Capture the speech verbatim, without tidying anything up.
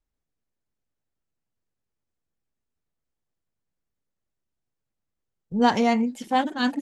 لا يعني انت فعلا عندك